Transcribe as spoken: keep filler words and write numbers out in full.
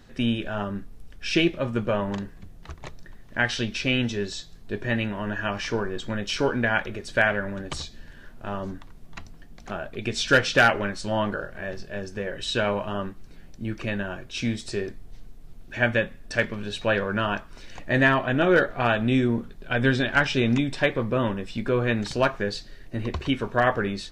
The um, shape of the bone actually changes depending on how short it is. When it's shortened out, it gets fatter, and when it's um, uh, it gets stretched out when it's longer, as as there. So um, you can uh, choose to have that type of display or not. And now another uh, new, uh, there's an, actually a new type of bone. If you go ahead and select this and hit P for properties,